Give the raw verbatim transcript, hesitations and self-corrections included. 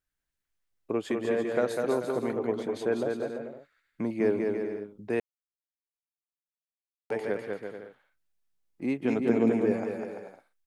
Procida de Castro, Camilo José Cela, Miguel de Pejer. Y yo no tengo ni idea.